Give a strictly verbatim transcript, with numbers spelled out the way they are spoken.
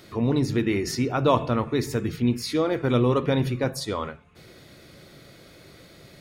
I comuni svedesi adottano questa definizione per la loro pianificazione.